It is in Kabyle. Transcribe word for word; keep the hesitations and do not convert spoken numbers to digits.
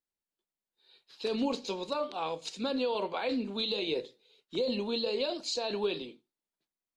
Tamurt tebḍa ɣef tmanya u rebεin n lwilayat, yal lwilaya tesεa lwali.